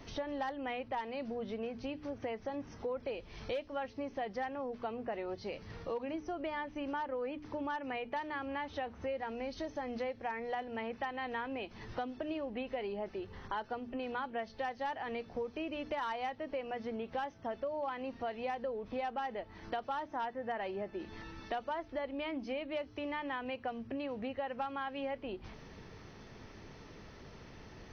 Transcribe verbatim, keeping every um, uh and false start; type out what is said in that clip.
કરશનલાલ મહેતાને ભુજની chief sessions કોર્ટે એક વર્ષની સજાનો હુકમ કર્યો છે। ઓગણીસો બ્યાસીમાં રોહિત કુમાર મહેતા નામના શખ્સે રમેશ સંજય પ્રાણલાલ મહેતાના નામે કંપની ઊભી કરી હતી। આ કંપનીમાં ભ્રષ્ટાચાર અને ખોટી રીતે આયાત તેમજ નિકાસ થતો હોવાની ફરિયાદો ઉઠ્યા બાદ તપાસ હાથ ધરાઈ હતી। તપાસ દરમિયાન જે વ્યક્તિના નામે કંપની ઊભી કરવામાં આવી હતી